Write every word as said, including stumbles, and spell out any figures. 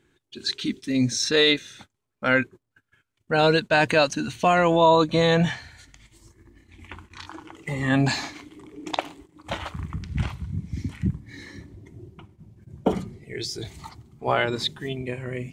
Just keep things safe. Route it back out through the firewall again. And here's the wire, the screen guy right